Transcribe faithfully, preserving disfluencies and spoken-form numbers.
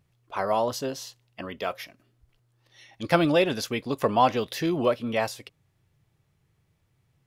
pyrolysis, and reduction. And coming later this week, look for Module two, Working Gasification.